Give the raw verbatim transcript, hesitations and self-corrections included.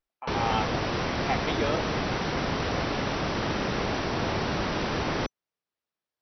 แข่งไม่เยอะ